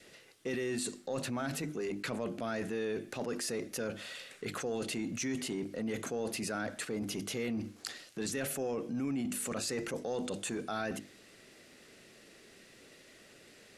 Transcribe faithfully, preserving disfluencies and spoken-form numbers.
it is automatically covered by the Public Sector Equality Duty in the Equalities Act twenty ten. There is therefore no need for a separate order to add